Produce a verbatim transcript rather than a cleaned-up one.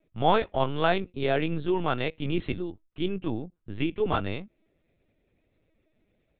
মই অনলাইন ইয়াৰিংযোৰ মানে কিনিছিলোঁ কিন্তু যিটো মানে